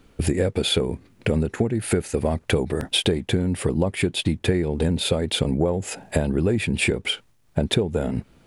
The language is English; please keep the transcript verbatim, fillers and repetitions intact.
of the episode on the twenty-fifth of October. Stay tuned for Lakshit's detailed insights on wealth and relationships. Until then,